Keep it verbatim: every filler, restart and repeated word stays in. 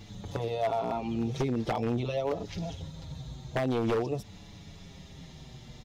Thì à, khi mình trồng dưa leo đó qua nhiều vụ nó